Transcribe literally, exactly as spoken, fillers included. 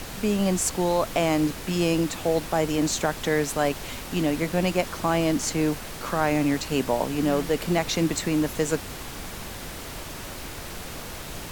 being in school and being told by the instructors, like, you know, you're going to get clients who cry on your table, you know, the connection between the physical